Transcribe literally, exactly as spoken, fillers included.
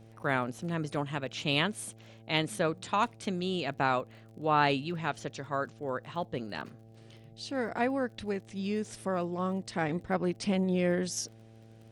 background sometimes don't have a chance. And so talk to me about why you have such a heart for helping them. Sure. I worked with youth for a long time, probably ten years,